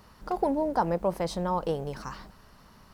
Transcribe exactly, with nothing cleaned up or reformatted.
ก็คุณพุ่มกับไม่โปรเฟชชั่นอลเองนี่ค่ะ